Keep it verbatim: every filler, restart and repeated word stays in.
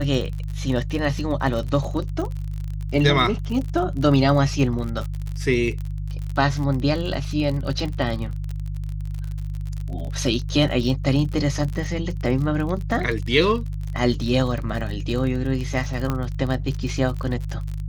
que si nos tienen así como a los dos juntos, en los mil quinientos dominamos así el mundo. Sí. Paz mundial así en ochenta años. Uh, ¿Sabéis quién? ¿A quién estaría interesante hacerle esta misma pregunta? ¿Al Diego? Al Diego, hermano. El Diego yo creo que se va a sacar unos temas desquiciados con esto.